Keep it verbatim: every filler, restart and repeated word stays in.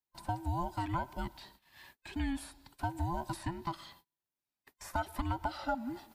for våre lovbrudd, knust for våre synder. Selv forlater ham